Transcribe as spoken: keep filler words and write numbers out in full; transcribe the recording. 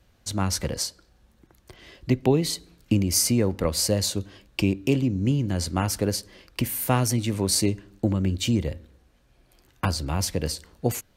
as máscaras. Depois, inicia o processo que elimina as máscaras que fazem de você uma mentira. As máscaras